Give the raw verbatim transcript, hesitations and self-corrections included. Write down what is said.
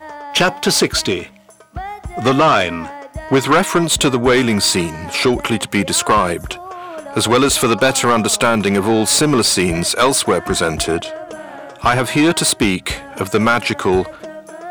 Chapter sixty. The line, with reference to the whaling scene shortly to be described, as well as for the better understanding of all similar scenes elsewhere presented, I have here to speak of the magical